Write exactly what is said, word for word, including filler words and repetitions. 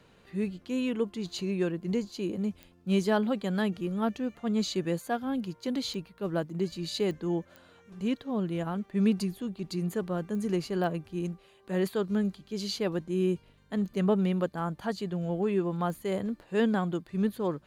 뷰기 게이 롭지 지기 요리 딘데지 아니 녀잘 호견나기 nga주 포녀시베 사강기 찐르시기 겁라 딘데지 셰도 디톨리안 퓨미디주기 진서바 던질레실라기 베리소드먼 기기지 셰바디 안 템바 멤버단 타지동 오고 유바마세 안 페난도 퓨미솔